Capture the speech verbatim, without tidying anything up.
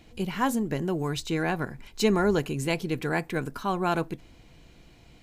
It hasn't been the worst year ever. Jim Ehrlich, executive director of the Colorado